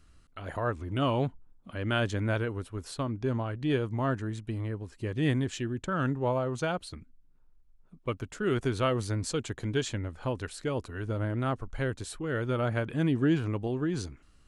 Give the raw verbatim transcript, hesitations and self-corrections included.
I hardly know. I imagine that it was with some dim idea of Marjorie's being able to get in if she returned while I was absent. But the truth is I was in such a condition of helter-skelter that I am not prepared to swear that I had any reasonable reason.